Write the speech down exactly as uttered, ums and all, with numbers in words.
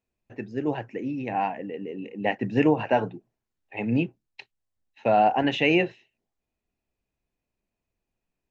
هتبذله هتلاقيه ع- ال- ال- ال- اللي هتبذله هتاخده. فاهمني؟ فانا شايف